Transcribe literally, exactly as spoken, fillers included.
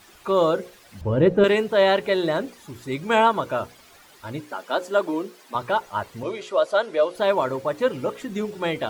कर बरे तरेन तयार केल्ल्यान सुसेग मेळ्ळा म्हाका आनी ताकाच लागून म्हाका आत्मविश्वासान वेवसाय वाडोवपाचेर लक्ष दिवंक मेळटा.